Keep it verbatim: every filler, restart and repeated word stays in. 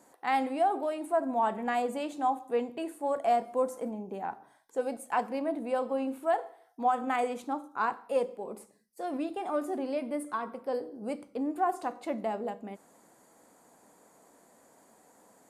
and we are going for modernization of twenty-four airports in India. So with this agreement, we are going for modernization of our airports. So we can also relate this article with infrastructure development.